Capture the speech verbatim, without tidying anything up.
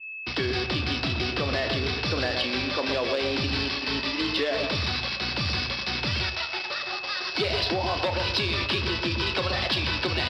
Coming at you, coming at you, coming your way, D J. Yes, one, four, two, coming at you, coming at